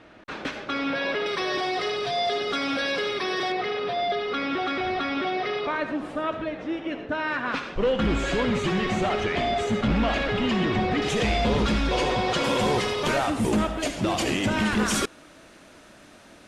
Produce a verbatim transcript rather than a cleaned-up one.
Faz um sample de guitarra. Produções e mixagens. Marquinho D J. Oh, oh, oh, bravo. Da